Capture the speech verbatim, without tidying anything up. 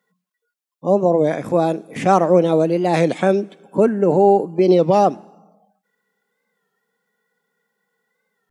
انظروا يا إخوان، شرعنا ولله الحمد كله بنظام.